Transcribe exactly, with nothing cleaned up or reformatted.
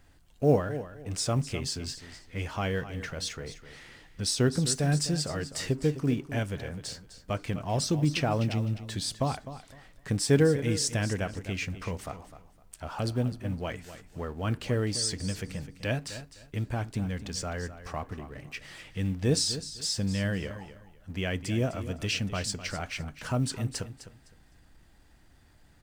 or, in some cases, a higher interest rate. The circumstances are typically evident, but can also be challenging to spot. Consider a standard application profile, a husband and wife, where one carries significant debt, impacting their desired property range. In this scenario, the idea of addition by subtraction comes into